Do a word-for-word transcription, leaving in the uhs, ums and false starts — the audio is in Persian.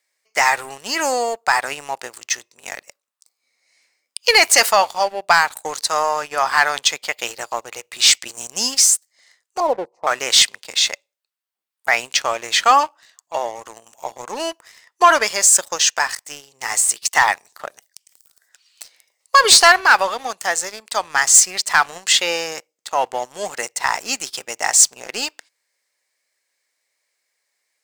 درونی رو برای ما به وجود میاره. این اتفاقها و برخوردها یا هر آنچه که غیر قابل پیش بینی نیست ما رو به چالش میکشه و این چالش ها آروم آروم ما رو به حس خوشبختی نزدیکتر میکنه. ما بیشتر مواقع منتظریم تا مسیر تموم شه تا با مهر تأییدی که به دست میاریم